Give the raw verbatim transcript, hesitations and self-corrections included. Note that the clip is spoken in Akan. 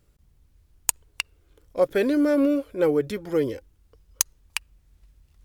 Ɔpɛnima mu na wɔdi bronya.